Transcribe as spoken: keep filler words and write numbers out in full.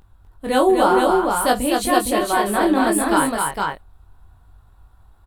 रउवा सभेच्या सर्वांना नमस्कार.